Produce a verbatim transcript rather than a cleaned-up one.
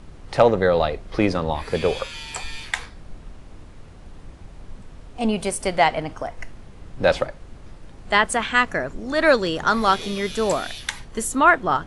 Tell the Vari-Lite, please unlock the door. And you just did that in a click. That's right. That's a hacker literally unlocking your door. The smart lock